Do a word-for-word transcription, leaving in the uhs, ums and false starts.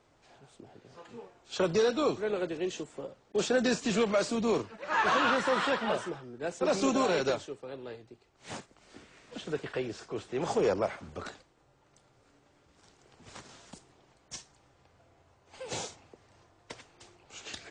اش غدير هادوك؟ لا لا غادي غير نشوف. واش انا داير استجواب مع سدور؟ خليني نصاوب شاك ما اسمح محمد. راه سدور هذا. شوف غير الله يهديك. واش هذا كيقيس الكوستيم اخويا الله يحبك.